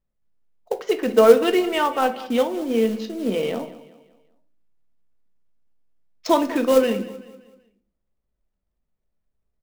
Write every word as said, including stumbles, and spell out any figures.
혹시 그 널그리며가 기억, 니은, 춘이에요? 저는 그거를